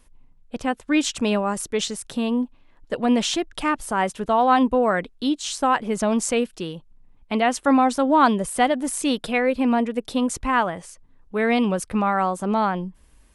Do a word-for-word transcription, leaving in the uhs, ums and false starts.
It hath reached me, O auspicious king, that when the ship capsized with all on board, each sought his own safety. And as for Marzawan, the set of the sea carried him under the king's palace, wherein was Kamar al-Zaman.